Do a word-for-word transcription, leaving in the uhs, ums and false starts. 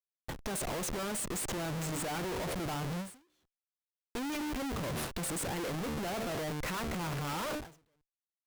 Das Ausmaß ist ja, wie Sie sagen, offenbar riesig. Emil Penkov, das ist ein Ermittler bei der K K H, also